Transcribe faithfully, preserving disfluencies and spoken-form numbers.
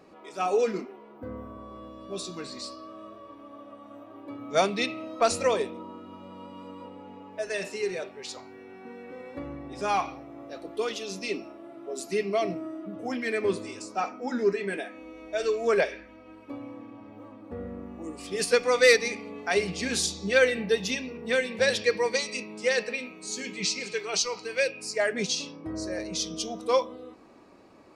Sa ulo mo subversist. Vi har din pastroid. Edhe e thiri atë person. I tha, e kuptoj që s'din, po s'din më në kulmin e mosdijes. Ta ullu rrimin e, edhe ullaj. Kur fliste profeti, a i gjys njërin dëgjim, njërin vesh ke profetit, tjetrin syti shifte ka shokët e vetë si armiq, se ishin që këto,